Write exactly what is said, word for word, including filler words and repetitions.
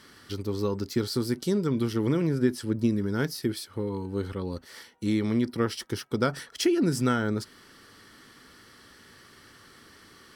Legend of Zelda Tears of the Kingdom, дуже, вони, мені здається, в одній номінації всього виграла. І мені трошечки шкода. Хоча я не знаю,